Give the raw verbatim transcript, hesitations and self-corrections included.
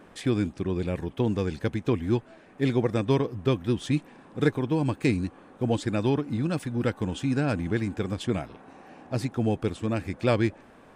Dentro de la rotonda del Capitolio, el gobernador Doug Ducey recordó a McCain como senador y una figura conocida a nivel internacional, así como personaje clave